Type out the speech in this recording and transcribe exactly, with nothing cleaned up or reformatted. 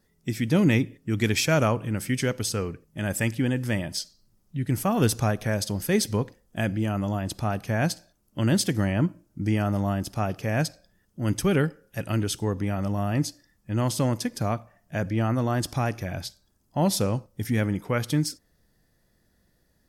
If you donate, you'll get a shout out in a future episode, and I thank you in advance. You can follow this podcast on Facebook at Beyond the Lines Podcast, on Instagram, Beyond the Lines Podcast, on Twitter at underscore Beyond the Lines, and also on TikTok at Beyond the Lines Podcast. Also, if you have any questions,